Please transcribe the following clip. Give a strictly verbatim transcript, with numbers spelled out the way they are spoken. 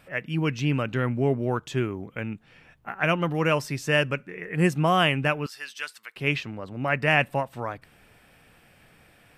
at Iwo Jima during World War Two. And I don't remember what else he said, but in his mind, that was his justification was, well, my dad fought for Riker.